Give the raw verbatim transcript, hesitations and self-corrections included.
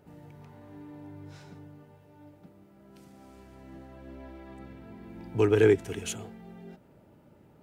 Volveré victorioso.